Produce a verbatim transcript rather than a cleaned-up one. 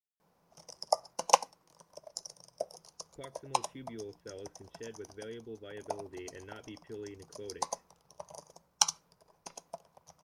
Proximal tubule cells can shed with variable viability and not be purely necrotic.